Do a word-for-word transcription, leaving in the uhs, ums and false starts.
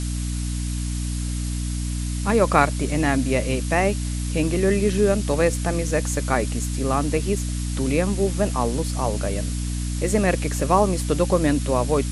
Ajokartti enää vie ei päi henkilöllisyyden tovestamiseksi kaikissa tilanteissa tulien vuoden alus alkaen. Esimerkiksi valmistodokumentua voit